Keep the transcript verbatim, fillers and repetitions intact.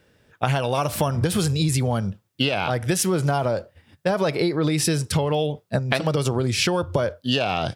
I had a lot of fun. This was an easy one. Yeah. Like this was not a, they have like eight releases total and, and some of those are really short, but yeah.